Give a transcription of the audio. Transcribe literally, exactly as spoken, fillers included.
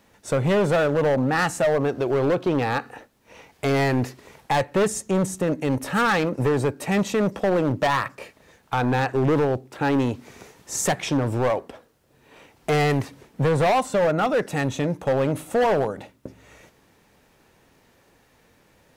So here's our little mass element that we're looking at, and at this instant in time, there's a tension pulling back on that little tiny section of rope. And there's also another tension pulling forward.